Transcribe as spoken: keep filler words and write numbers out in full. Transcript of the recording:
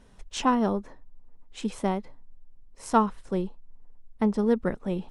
"Child," she said, softly and deliberately.